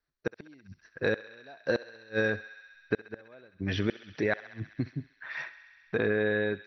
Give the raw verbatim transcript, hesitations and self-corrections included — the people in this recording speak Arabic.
مستفيد. آه لا، آه ده, ده ولد مش بنت يا عم. آه